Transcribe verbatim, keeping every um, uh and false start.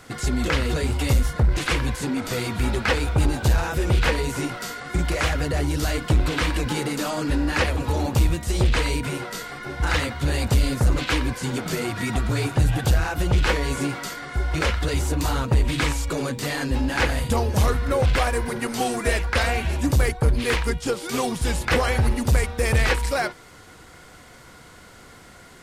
To me, don't play games, just give it to me, baby. The waiting is driving me crazy. You can have it how you like it, go we can get it on tonight. I'm gonna give it to you, baby. I ain't playing games, I'ma give it to you, baby. The wait has been driving you crazy. Your place of mine, baby, this is going down tonight. Don't hurt nobody when you move that thing. You make a nigga just lose his brain when you make that ass clap.